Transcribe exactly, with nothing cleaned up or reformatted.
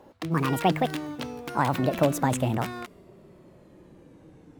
My name is Greg Quick. I often get called Space Gandalf.